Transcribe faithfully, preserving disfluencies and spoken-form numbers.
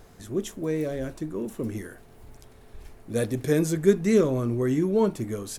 which way I ought to go from here. That depends a good deal on where you want to go.